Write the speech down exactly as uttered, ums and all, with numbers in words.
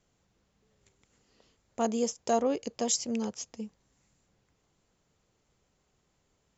подъезд второй этаж семнадцатый